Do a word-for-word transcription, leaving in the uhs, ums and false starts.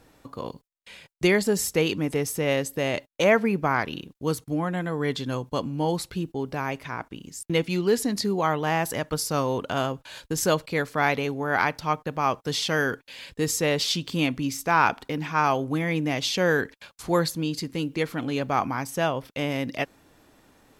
There's a statement that says that everybody was born an original, but most people die copies. And if you listen to our last episode of the Self-Care Friday, where I talked about the shirt that says she can't be stopped and how wearing that shirt forced me to think differently about myself. And at